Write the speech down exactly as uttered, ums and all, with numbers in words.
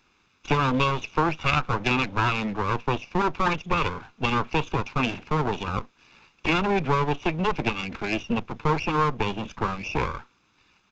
General Mills' first half organic volume growth was four points better when our fiscal twenty-four was out, and we drove a significant increase in the proportion of our business growing share.